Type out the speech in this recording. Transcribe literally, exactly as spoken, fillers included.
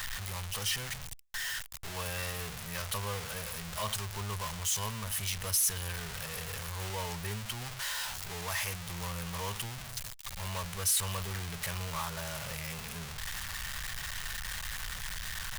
تمنتاشر، ويعتبر القطر كله بقى مصاب، مفيش بس غير هو وبنته وواحد ومراته، هما بس هما دول اللي كانوا على يعني